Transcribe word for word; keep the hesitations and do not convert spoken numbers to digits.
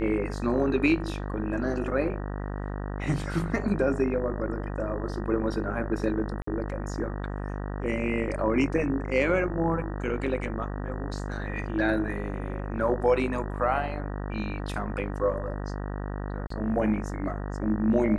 eh, Snow on the Beach con Lana del Rey. Entonces yo me acuerdo que estábamos súper emocionados, especialmente por la canción. Eh, ahorita en Evermore creo que la que más me gusta es la de Nobody No Crying y Champagne for Us. Son buenísimas, son muy